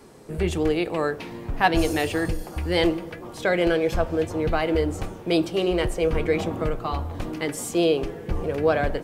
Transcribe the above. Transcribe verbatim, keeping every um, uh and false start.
visually or having it measured, then start in on your supplements and your vitamins, maintaining that same hydration protocol and seeing, you know, what are the